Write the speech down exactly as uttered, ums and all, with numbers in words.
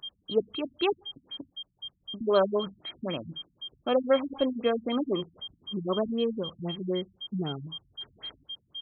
Yep, yep, yep. Global warning. Whatever happened to girls' images? Nobody will ever know.